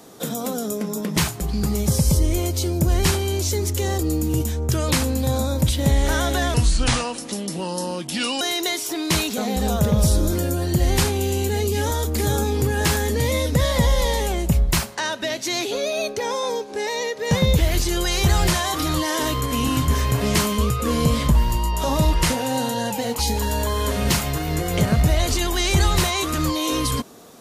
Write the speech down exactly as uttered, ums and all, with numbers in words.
Oh, this situation's got me thrown off track. I'm bouncing off the wall. You ain't missing me at all. I'm sooner or later you'll come running back. I bet you he don't, baby. I bet you he don't love you like me, baby. Oh girl, I bet you. And I bet you we don't make them knees.